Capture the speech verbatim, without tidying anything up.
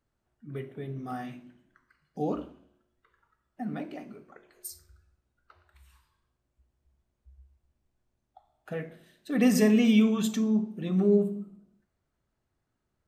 between my pore and my ganglion particles. Correct. So it is generally used to remove